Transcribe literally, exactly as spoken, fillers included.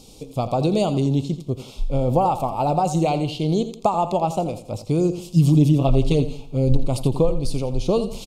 Enfin, pas de merde, mais une équipe... Euh, voilà, enfin, à la base, il est allé chez Nîmes par rapport à sa meuf, parce qu'il voulait vivre avec elle, euh, donc à Stockholm et ce genre de choses.